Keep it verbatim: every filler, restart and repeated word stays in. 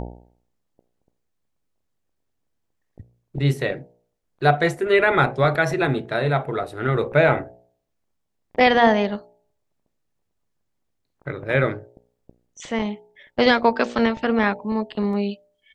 Dice, la peste negra mató a casi la mitad de la población europea. Verdadero. Verdadero. Sí. Pues yo me acuerdo que fue una enfermedad como que muy